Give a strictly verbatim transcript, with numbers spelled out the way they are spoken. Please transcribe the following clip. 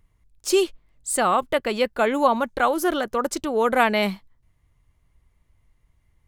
ச்சீ, சாப்பிட்ட கைய கழுவாம ட்ரவுசர்ல தொடச்சிட்டு ஓடுறானே.